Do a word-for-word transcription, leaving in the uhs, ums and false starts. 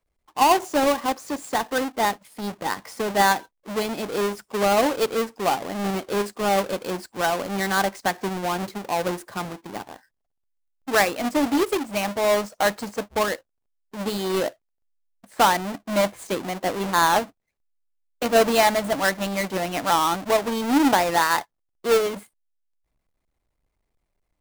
Also helps to separate that feedback so that when it is glow, it is glow, and when it is glow, it is glow, and you're not expecting one to always come with the other. Right, and so these examples are to support the fun myth statement that we have. If O B M isn't working, you're doing it wrong. What we mean by that is